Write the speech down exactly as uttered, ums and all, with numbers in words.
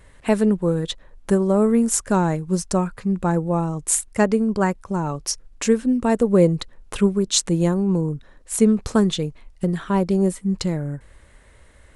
Heavenward, the lowering sky was darkened by wild, scudding black clouds, driven by the wind, through which the young moon seemed plunging and hiding us in terror.